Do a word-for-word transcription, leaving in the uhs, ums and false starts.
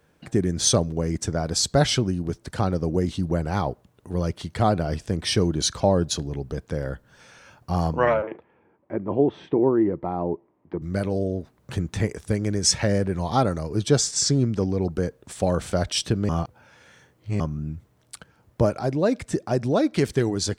in some way to that, especially with the kind of the way he went out, where like he kind of, I think, showed his cards a little bit there. Um, right. And the whole story about the metal contain- thing in his head and all, I don't know, it just seemed a little bit far-fetched to me. Uh, um, but I'd like to, I'd like if there was a